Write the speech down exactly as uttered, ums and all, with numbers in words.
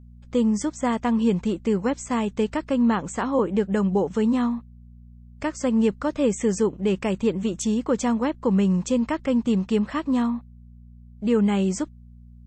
Tinh giúp gia tăng hiển thị từ website tới các kênh mạng xã hội được đồng bộ với nhau. Các doanh nghiệp có thể sử dụng để cải thiện vị trí của trang web của mình trên các kênh tìm kiếm khác nhau. Điều này giúp